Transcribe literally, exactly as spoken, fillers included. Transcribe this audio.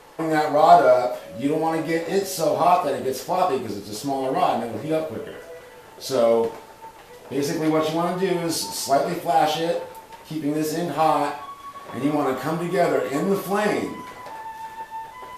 that rod up, you don't want to get it so hot that it gets floppy because it's a smaller rod and it will heat up quicker. So basically what you want to do is slightly flash it, keeping this end hot, and you want to come together in the flame